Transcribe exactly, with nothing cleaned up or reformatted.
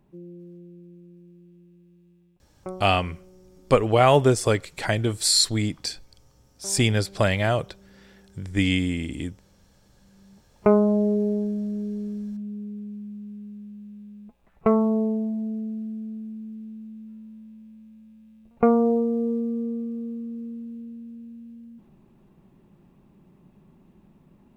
Um, but while this like kind of sweet scene is playing out, the